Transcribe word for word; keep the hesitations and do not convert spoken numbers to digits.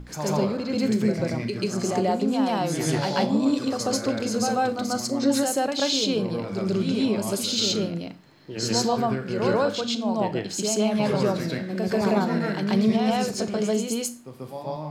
Встаю перед выбором, их взгляды меняются. Одни их поступки вызывают у нас ужас и отвращение, другие — восхищение. Словом, героев очень много, и все они объемные, многогранные. Они меняются под воздействием